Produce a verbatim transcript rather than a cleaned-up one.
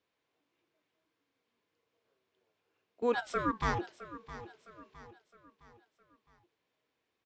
курица